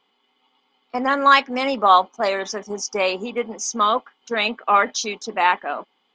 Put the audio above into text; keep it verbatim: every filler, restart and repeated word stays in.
And unlike many ball players of his day, he didn't smoke, drink, or chew tobacco.